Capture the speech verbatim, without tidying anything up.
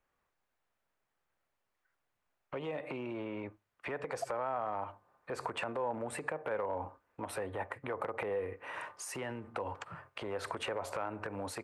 Oye, y fíjate que estaba escuchando música, pero no sé, ya que- yo creo que siento que escuché bastante música